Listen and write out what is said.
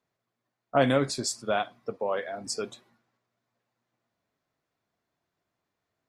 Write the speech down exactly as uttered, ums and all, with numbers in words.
"I noticed that," the boy answered.